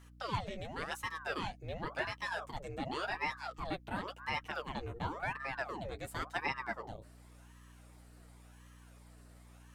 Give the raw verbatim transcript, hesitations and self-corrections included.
ಇಲ್ಲಿ ನಿಮಗೆ ಸಿಗುತ್ತದೆ. ನಿಮ್ಮ ಬಳಕೆ ಯಂತ್ರದಿಂದ ನೇರವೇ ಎಲೆಕ್ಟ್ರಾನಿಕ್ ದಾಖಲೆಗಳನ್ನು ಡೌನ್ಲೋಡ್ ಮಾಡಲು ನಿಮಗೆ ಸಾಧ್ಯವಾಗಬಹುದು.